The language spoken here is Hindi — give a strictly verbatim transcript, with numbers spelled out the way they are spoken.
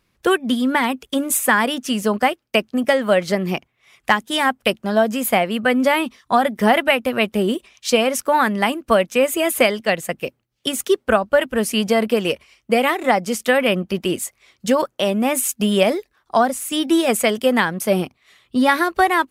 तो डीमैट इन सारी चीज़ों का एक टेक्निकल वर्जन है, ताकि आप टेक्नोलॉजी सेवी बन जाएं और घर बैठे बैठे ही शेयर्स को ऑनलाइन परचेस या सेल कर सके। इसकी प्रॉपर प्रोसीजर के लिए देयर आर रजिस्टर्ड एंटिटीज जो एन एस डी एल और सी डी एस एल के नाम से हैं। यहाँ पर आप